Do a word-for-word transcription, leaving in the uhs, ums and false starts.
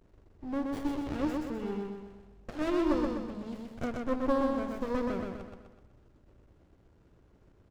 Milky ice cream, Thailand beef, and purple Barcelona.